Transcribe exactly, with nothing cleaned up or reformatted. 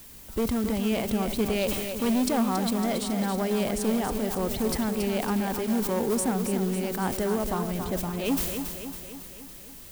ပေထုံတန်ရဲ့အတော်ဖြစ်တဲ့ဝန်ကြီးချုပ်ဟောင်းရှင်လက်ရှင်နာဝဲရဲ့အစိုးရအဖွဲ့ကိုဖြုတ်ချခဲ့တဲ့အာဏာသိမ်းမှုကိုဦးဆောင်ခဲ့သူတွေကတဝက်ပါဝင်ဖြစ်ပါတယ်။